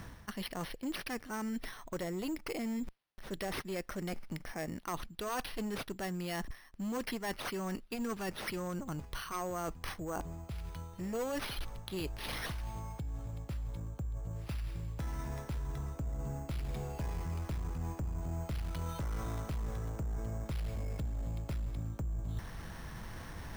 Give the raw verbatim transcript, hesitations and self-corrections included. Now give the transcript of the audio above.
Nachricht auf Instagram oder LinkedIn, sodass wir connecten können. Auch dort findest du bei mir Motivation, Innovation und Power pur. Los geht's!